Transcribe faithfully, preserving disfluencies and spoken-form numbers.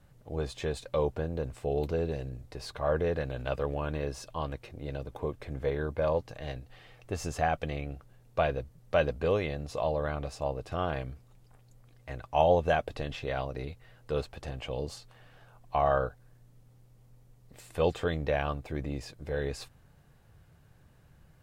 was just opened and folded and discarded, and another one is on the, you know, the quote conveyor belt, and this is happening by the by the billions all around us all the time. And all of that potentiality, those potentials, are filtering down through these various